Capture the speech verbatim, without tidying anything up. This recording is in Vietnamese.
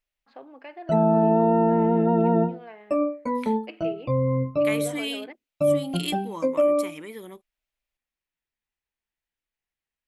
Sống một cách rất là hời hợt và, kiểu như là, ích kỷ ấy, ích Cái kỷ và hời hợt suy ấy. suy nghĩ của bọn trẻ bây giờ nó